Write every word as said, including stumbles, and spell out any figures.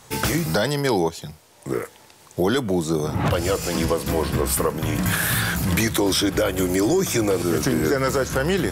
Даня Милохин. Да. Оля Бузова. Понятно, невозможно сравнить Битлз и Даню Милохина. Это нельзя назвать фамилией?